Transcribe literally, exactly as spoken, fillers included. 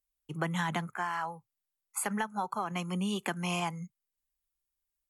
ปัญหาดังกล่าวสำหรับหัวข้อในมื้อนี้ก็แม่น